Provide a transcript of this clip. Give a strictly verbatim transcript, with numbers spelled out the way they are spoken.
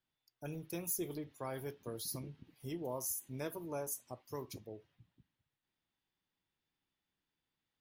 An intensely private person, he was nevertheless approachable.